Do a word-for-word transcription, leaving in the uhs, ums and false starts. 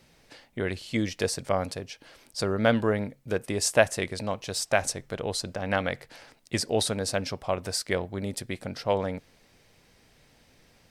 you're at a huge disadvantage. So remembering that the aesthetic is not just static, but also dynamic, is also an essential part of the skill. We need to be controlling